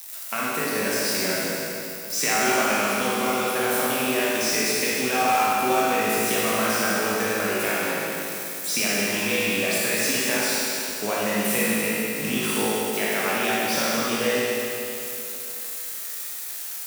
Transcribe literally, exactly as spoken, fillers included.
Antes del asesinato, se hablaba de los dos bandos de la familia y se especulaba a cuál beneficiaba más la muerte de Mari Carmen, si al de Miguel y las tres hijas o al de Vicente, el hijo que acabaría acusando a Miguel.